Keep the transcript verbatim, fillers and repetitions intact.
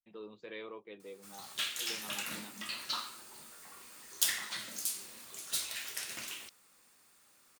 de un cerebro que el de una, el de una máquina.